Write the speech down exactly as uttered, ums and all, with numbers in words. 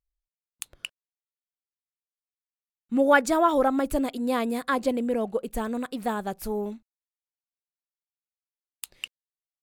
Mugwanja wahura maita na inyanya anja ni mirongo itano na ithathatu.